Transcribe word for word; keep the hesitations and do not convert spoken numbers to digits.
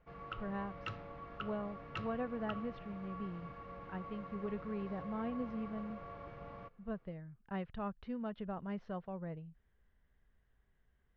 Perhaps, well, whatever that history may be, I think you would agree that mine is even... But there, I've talked too much about myself already.